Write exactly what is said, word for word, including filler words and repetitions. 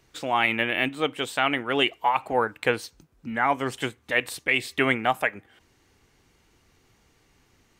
line, and it ends up just sounding really awkward because now there's just dead space doing nothing.